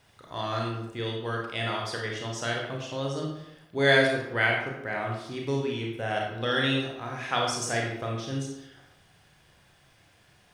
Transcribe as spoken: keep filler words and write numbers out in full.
on the fieldwork and observational side of functionalism. Whereas with Radcliffe Brown, he believed that learning uh, how a society functions